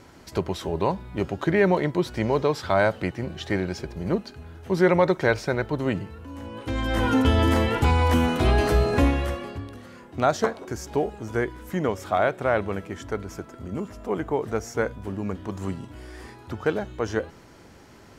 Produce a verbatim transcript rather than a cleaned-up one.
S to posodo jo pokrijemo in pustimo, da vzhaja petinštirideset minut oziroma dokler se ne podvoji. Naše testo zdaj fino vzhaja, trajalo bo nekje štirideset minut, toliko, da se volumen podvoji. Tukajle pa že